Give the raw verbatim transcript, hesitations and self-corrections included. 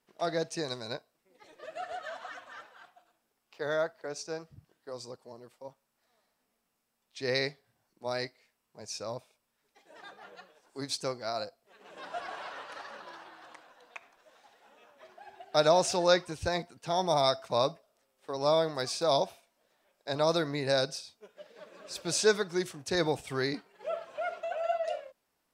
I'll get to you in a minute. Kara, Kristen, you girls look wonderful. Jay, Mike, myself. We've still got it. I'd also like to thank the Tomahawk Club for allowing myself and other meatheads, specifically from Table three,